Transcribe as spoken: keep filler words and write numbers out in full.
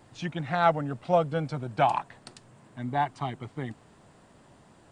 that you can have when you're plugged into the dock and that type of thing.